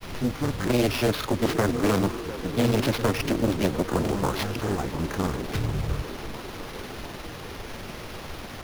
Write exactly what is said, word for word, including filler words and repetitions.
Utwór kryje się w skupiskach glonów w nieczystości u zbiegu płynów morsza.